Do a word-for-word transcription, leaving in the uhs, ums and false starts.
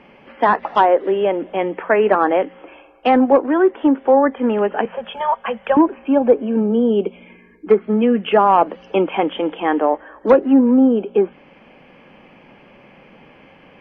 sat quietly and, and prayed on it. And what really came forward to me was I said, you know, I don't feel that you need this new job intention candle. What you need is